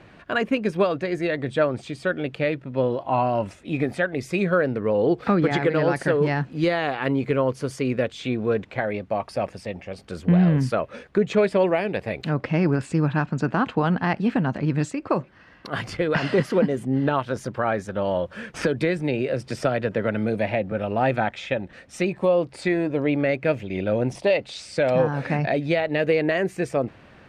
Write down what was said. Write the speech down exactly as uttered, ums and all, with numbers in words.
And I think as well, Daisy Edgar-Jones, she's certainly capable of, you can certainly see her in the role. Oh, yeah, but you can really also, like her, yeah. yeah, and you can also see that she would carry a box office interest as well. Mm. So good choice all round, I think. Okay, we'll see what happens with that one. Uh, you have another, you have a sequel. I do, and this one is not a surprise at all. So Disney has decided they're going to move ahead with a live-action sequel to the remake of Lilo and Stitch. So, ah, okay. uh, yeah, now they announced this on